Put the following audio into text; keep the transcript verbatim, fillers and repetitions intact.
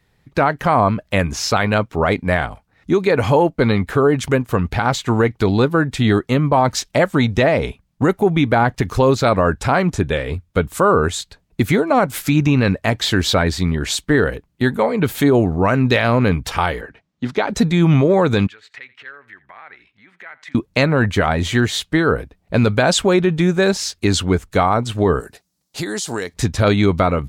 dot com and sign up right now. You'll get hope and encouragement from Pastor Rick delivered to your inbox every day. Rick will be back to close out our time today, but first, if you're not feeding and exercising your spirit, you're going to feel run down and tired. You've got to do more than just take care of your body. You've got to energize your spirit. And the best way to do this is with God's Word. Here's Rick to tell you about a